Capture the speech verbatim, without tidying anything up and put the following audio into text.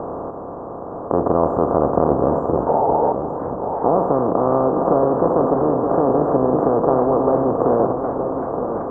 They can also kind of turn against you. Awesome. Uh, so I guess that's a good transition into kind of what led you to